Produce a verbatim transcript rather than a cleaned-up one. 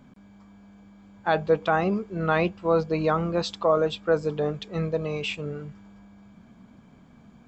At the time, Knight was the youngest college president in the nation.